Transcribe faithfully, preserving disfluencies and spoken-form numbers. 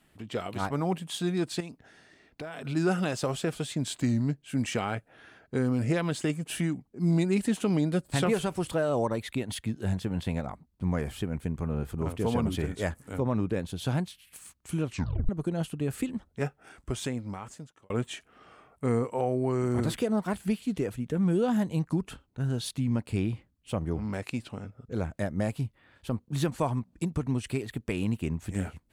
Jarvis. På nogle af de tidligere ting, der leder han altså også efter sin stemme, synes jeg. Øh, men her er man slet ikke i tvivl. Men ikke desto mindre... Han så... bliver så frustreret over, at der ikke sker en skid, at han simpelthen tænker, nej, nu må jeg simpelthen finde på noget fornuftigt. Ja, får man til. Ja, ja. får man uddannelse. Så han flytter til og begynder at studere film. Ja, på Saint Martins College. Øh, og, øh... og der sker noget ret vigtigt der, fordi der møder han en gut, der hedder Steve McKay, som jo... Mackie, tror jeg. Eller ja, Mackie, som ligesom får ham ind på den musikalske bane igen, fordi... Ja.